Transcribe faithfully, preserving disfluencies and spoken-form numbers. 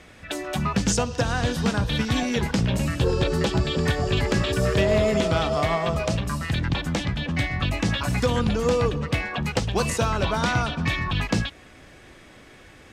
Sometimes when I feel pain in my heart, I don't know what's all about.